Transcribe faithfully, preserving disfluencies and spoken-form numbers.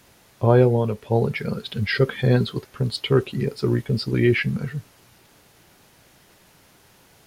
Ayalon apologized and shook hands with Prince Turki as a reconciliation measure.